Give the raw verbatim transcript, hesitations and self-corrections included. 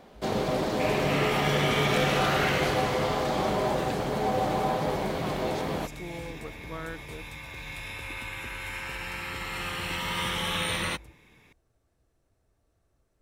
School, with work, with